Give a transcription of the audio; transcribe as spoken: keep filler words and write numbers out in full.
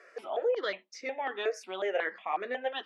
There's only like two more ghosts really that are common in the